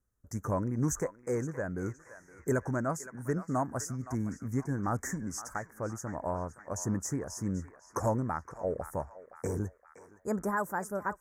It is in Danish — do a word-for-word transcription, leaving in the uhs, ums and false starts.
de kongelige. Nu skal alle være med. Eller kunne man også vente den om og sige, at det er i virkeligheden en meget kynisk træk for ligesom at, at cementere sin kongemagt over for alle? Jamen, det har jo faktisk været ret